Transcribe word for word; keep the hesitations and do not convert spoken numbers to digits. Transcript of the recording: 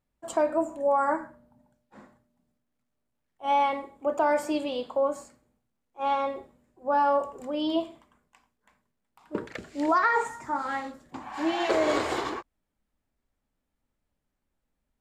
tug of war, and with R C vehicles, and well, we last time we used